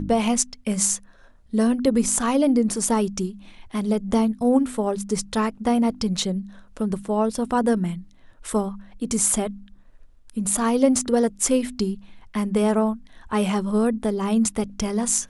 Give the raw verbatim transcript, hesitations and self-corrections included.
best is, learn to be silent in society, and let thine own faults distract thine attention from the faults of other men. For it is said, In silence dwelleth safety, and thereon I have heard the lines that tell us,